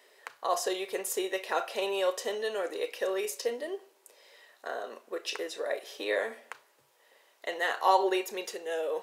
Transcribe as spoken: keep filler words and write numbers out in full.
Also, you can see the calcaneal tendon or the Achilles tendon, um, which is right here. And that all leads me to know